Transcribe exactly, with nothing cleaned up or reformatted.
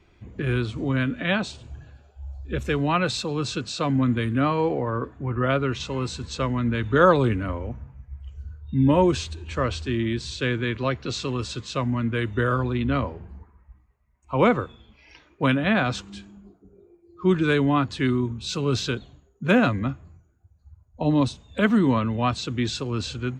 is when asked if they want to solicit someone they know or would rather solicit someone they barely know, most trustees say they'd like to solicit someone they barely know. However, when asked who do they want to solicit them, almost everyone wants to be solicited